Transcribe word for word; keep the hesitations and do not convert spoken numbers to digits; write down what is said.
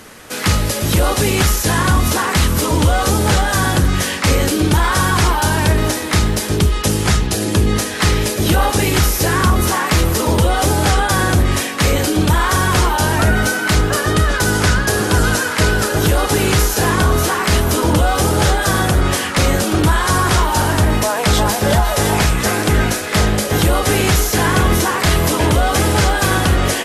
Your beat sounds like the one in my heart. Your beat sounds like the one in my heart. Your beat sounds like the one in my heart. Your beat sounds like the one.